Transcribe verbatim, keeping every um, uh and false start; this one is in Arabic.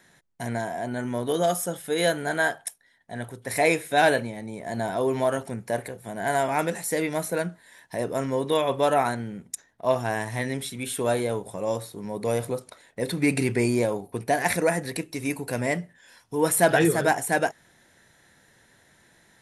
انا انا الموضوع ده اثر فيا ان انا انا كنت خايف فعلا. يعني انا اول مره كنت اركب، فانا انا عامل حسابي مثلا هيبقى الموضوع عباره عن اه ه- هنمشي بيه شويه وخلاص والموضوع يخلص. لقيته بيجري بيا، وكنت انا اخر واحد ركبت فيكو كمان. هو سبق ايوه، ايوه. سبق سبق